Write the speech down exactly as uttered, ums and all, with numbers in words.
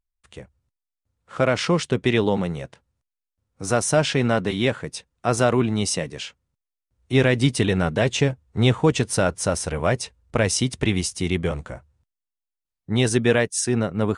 Хорошо, что перелома нет. За Сашей надо ехать, а за руль не сядешь. И родители на даче, не хочется отца срывать, просить привезти ребенка. Не забирать сына на выходные.